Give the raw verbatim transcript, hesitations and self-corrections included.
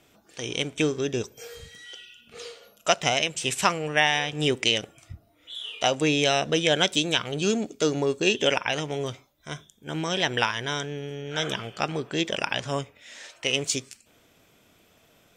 thì em chưa gửi được. Có thể em sẽ phân ra nhiều kiện, tại vì uh, bây giờ nó chỉ nhận dưới từ mười ki lô gam trở lại thôi mọi người ha. Nó mới làm lại, nó nó nhận có mười ki lô gam trở lại thôi. Thì em sẽ